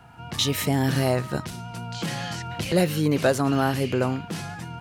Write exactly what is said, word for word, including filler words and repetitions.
J'ai fait un rêve. La vie n'est pas en noir et blanc.